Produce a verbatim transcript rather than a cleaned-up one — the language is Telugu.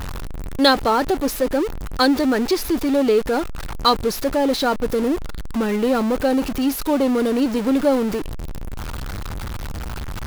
నా పాత పుస్తకం అంత మంచి స్థితిలో లేక ఆ పుస్తకాల షాపతను మళ్ళీ అమ్మకానికి తీసుకోడేమోనని దిగులుగా ఉంది.